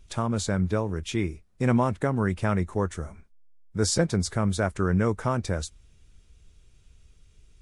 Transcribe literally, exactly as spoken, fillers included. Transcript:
Thomas M. Del Ricci, in a Montgomery County courtroom. The sentence comes after a no contest